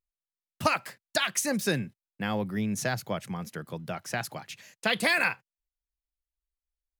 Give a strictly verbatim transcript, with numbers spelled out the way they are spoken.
Puck, Doc Simpson, now a green Sasquatch monster called Doc Sasquatch. Titana,